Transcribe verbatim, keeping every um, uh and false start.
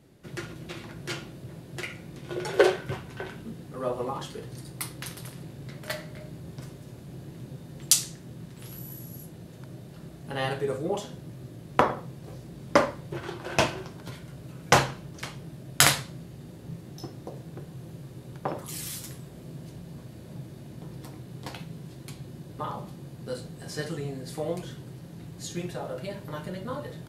a rather large bit. And add a bit of water. Now the acetylene is formed, streams out of here, and I can ignite it.